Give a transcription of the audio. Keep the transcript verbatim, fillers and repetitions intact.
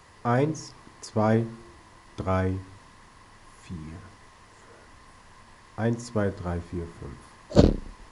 Eins, zwei, drei, vier. Eins, zwei, drei, vier, fünf.